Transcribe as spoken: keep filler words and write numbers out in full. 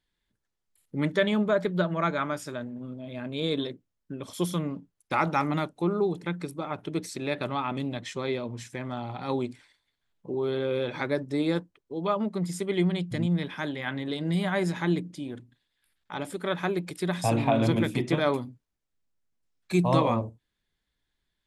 ومن تاني يوم بقى تبدأ مراجعة مثلا، يعني ايه اللي اللي خصوصا تعدي على المنهج كله وتركز بقى على التوبكس اللي هي كان واقعة منك شوية ومش فاهمها قوي والحاجات ديت. وبقى ممكن تسيب اليومين التانيين للحل، يعني لأن هي عايزة حل كتير. على فكرة الحل الكتير أحسن من هنلحق المذاكرة نعمل الكتير فيدباك؟ قوي. أكيد اه طبعا. اه.